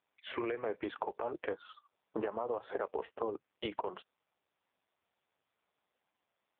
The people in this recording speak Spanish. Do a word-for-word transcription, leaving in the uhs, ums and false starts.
Su lema episcopal es: llamado a ser apóstol y constante.